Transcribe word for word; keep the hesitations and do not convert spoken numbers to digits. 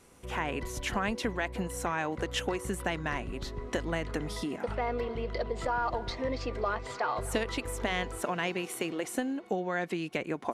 Decades trying to reconcile the choices they made that led them here. The family lived a bizarre alternative lifestyle. Search Expanse on A B C Listen or wherever you get your podcasts.